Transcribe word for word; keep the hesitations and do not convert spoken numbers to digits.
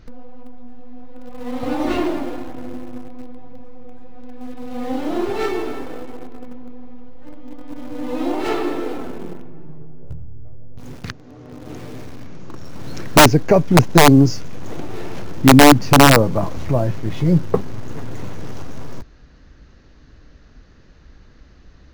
There's a couple of things you need to know about fly fishing.